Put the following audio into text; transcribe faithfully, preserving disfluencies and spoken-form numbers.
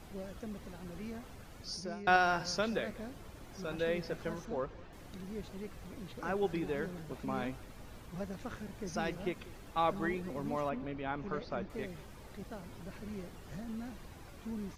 وتمت العملية uh, Sunday, Sunday, September fourth. I will be there with my sidekick Aubrey, or more like maybe I'm her sidekick.